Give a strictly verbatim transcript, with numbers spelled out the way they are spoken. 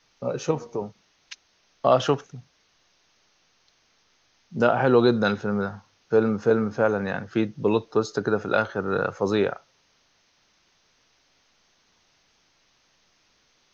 آه، شفته. اه شفته. ده حلو جدا الفيلم ده. فيلم فيلم فعلا يعني، في بلوت تويست كده في الاخر آه، فظيع.